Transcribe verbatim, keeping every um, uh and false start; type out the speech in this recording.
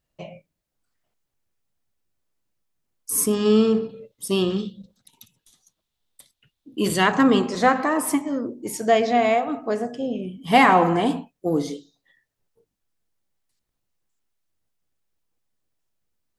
Sim, sim, exatamente. Já está sendo, isso daí já é uma coisa que real, né? Hoje.